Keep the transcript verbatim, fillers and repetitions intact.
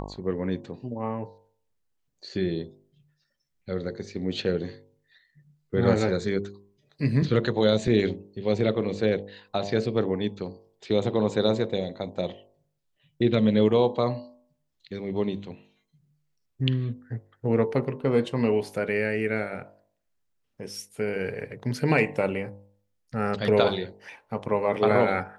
súper bonito. Wow. Sí, la verdad que sí, muy chévere. La Pero así verdad. ha sido. Ujú. Espero que puedas ir y puedas ir a conocer. Asia es súper bonito. Si vas a conocer Asia, te va a encantar. Y también Europa, es muy bonito. Mm, Europa creo que de hecho me gustaría ir a, este, ¿cómo se llama? Italia. A A probar, Italia, a probar a Roma. la,